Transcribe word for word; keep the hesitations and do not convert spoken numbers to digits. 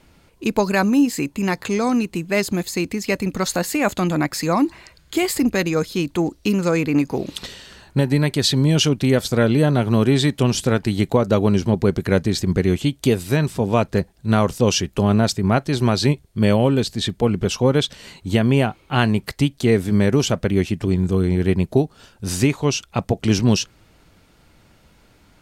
Υπογραμμίζει την ακλόνητη δέσμευσή της για την προστασία αυτών των αξιών και στην περιοχή του Ινδοειρηνικού. Ναι, Ντίνα, και σημείωσε ότι η Αυστραλία αναγνωρίζει τον στρατηγικό ανταγωνισμό που επικρατεί στην περιοχή και δεν φοβάται να ορθώσει το ανάστημά της μαζί με όλες τις υπόλοιπες χώρες για μια ανοιχτή και ευημερούσα περιοχή του Ινδοειρηνικού, δίχως αποκλεισμούς.